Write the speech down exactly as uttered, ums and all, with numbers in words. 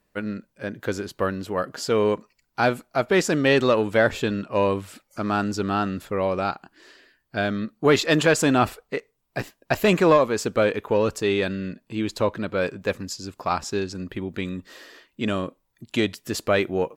and because it's Byrne's work. So I've I've basically made a little version of A Man's a Man for all that, um, which, interestingly enough, it, I th- I think a lot of it's about equality, and he was talking about the differences of classes and people being, you know, good despite what